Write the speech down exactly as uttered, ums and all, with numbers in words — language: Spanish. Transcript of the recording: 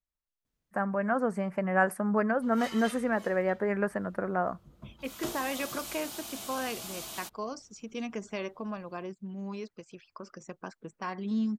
¿Tan buenos o si en general son buenos? No me, no sé si me atrevería a pedirlos en otro lado. Es que, ¿sabes? Yo creo que este tipo de, de tacos sí tiene que ser como en lugares muy específicos, que sepas que está limpio